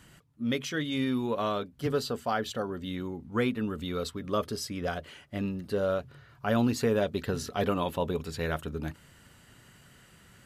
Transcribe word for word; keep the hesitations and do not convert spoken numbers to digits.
Make sure you uh, give us a five-star review, rate and review us. We'd love to see that. And uh, I only say that because I don't know if I'll be able to say it after the next.